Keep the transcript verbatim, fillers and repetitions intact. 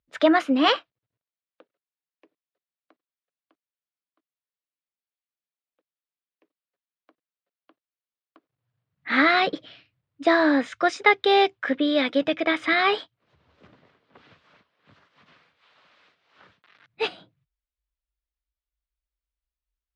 つけますね。はーい。じゃあ少しだけ首上げてください。